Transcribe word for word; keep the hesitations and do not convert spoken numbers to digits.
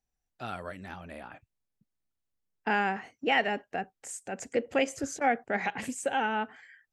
uh, right now in A I? Uh, yeah, that that's that's a good place to start, perhaps. Uh,